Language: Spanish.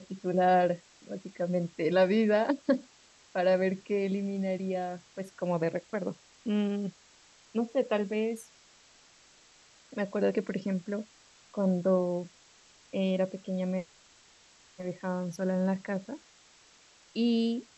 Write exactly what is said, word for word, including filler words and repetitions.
recapitular básicamente la vida para ver qué eliminaría, pues como de recuerdo. Mm, no sé, tal vez me acuerdo que, por ejemplo, cuando era pequeña me me dejaban sola en la casa y